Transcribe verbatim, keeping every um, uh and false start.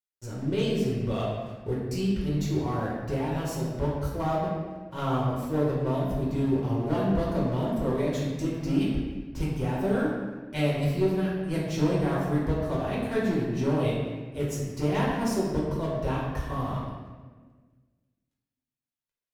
amazing book. We're deep into our Dad Hustle book club um, for the month. We do uh, one book a month where we actually dig deep together. And if you have not yet joined our free book club, I encourage you to join. It's dad hustle book club dot com.